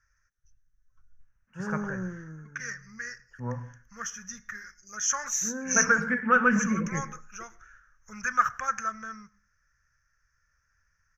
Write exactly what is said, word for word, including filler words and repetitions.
Tu seras prêt. Ok, mais tu vois, moi je te dis que la chance, mmh. genre, parce que moi, moi je sur dis, le plan de, genre, on ne démarre pas de la même